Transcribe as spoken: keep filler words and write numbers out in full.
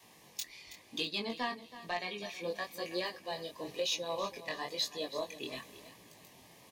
Gehienetan, baralla flotatzaileak baino konplexuagoak eta garestiagoak dira.